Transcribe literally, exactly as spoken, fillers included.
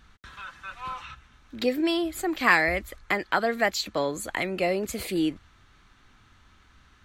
Give me some carrots and other vegetables I'm going to feed